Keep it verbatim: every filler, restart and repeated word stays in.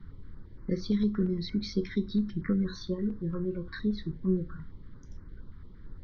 La série connaît un succès critique et commercial et remet l'actrice au premier plan.